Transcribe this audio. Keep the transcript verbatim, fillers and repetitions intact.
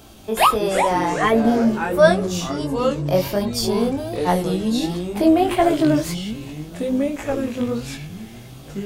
Esse era Aline. Fantine. É Fantine, Aline. Tem bem cara de Lucy. Tem bem cara de Lucy.